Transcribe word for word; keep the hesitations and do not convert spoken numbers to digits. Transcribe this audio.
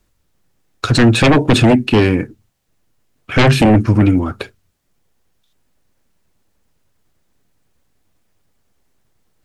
가장 즐겁고 재밌게 배울 수 있는 부분인 것 같아요.